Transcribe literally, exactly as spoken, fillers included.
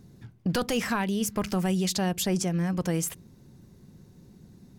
Do tej hali sportowej jeszcze przejdziemy, bo to jest